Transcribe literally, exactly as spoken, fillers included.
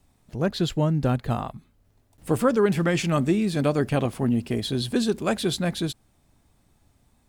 Lexus One dot com. For further information on these and other California cases, visit LexisNexis.